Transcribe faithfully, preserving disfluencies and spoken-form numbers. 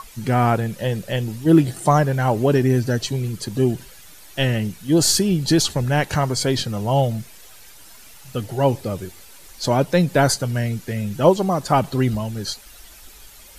God and, and, and really finding out what it is that you need to do. And you'll see just from that conversation alone, the growth of it. So I think that's the main thing. Those are my top three moments.